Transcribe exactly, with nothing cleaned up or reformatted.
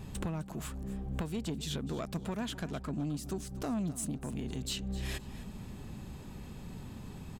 Polaków. Powiedzieć, że była to porażka dla komunistów, to nic nie powiedzieć.